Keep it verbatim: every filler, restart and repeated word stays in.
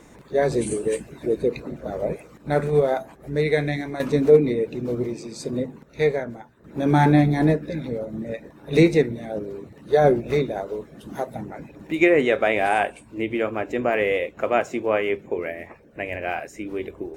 ရစေလိုတဲ့ရွေးချက်ဖြစ်ပါပါတယ်နောက်တစ်ခုကအမေရိကန်နိုင်ငံမှာကျင့်သုံးနေတဲ့ဒီမိုကရေစီစနစ်ထဲကမှမြန်မာနိုင်ငံနဲ့တင့်လျော်နဲ့အလေးချက်များကိုရယူလေ့လာဖို့အပ်တမ်းပါတယ်ပြီးခဲ့တဲ့ရက်ပိုင်းကနေပြီးတော့မှကျင်းပတဲ့ကမ္ဘာ့စီးပွားရေးဖိုရမ်နိုင်ငံတကာအစည်းအဝေးတစ်ခု